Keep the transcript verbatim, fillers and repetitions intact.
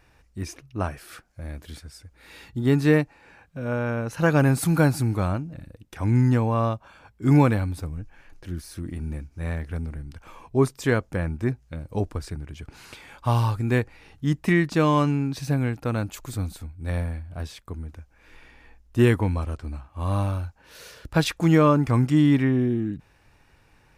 is life 예, 들으셨어요. 이게 이제 어, 살아가는 순간순간 격려와 응원의 함성을 들을 수 있는 네, 그런 노래입니다. 오스트리아 밴드 예, 오퍼스의 노래죠. 아 근데 이틀 전 세상을 떠난 축구선수 네 아실 겁니다. 디에고 마라도나. 아, 팔십구 년 경기를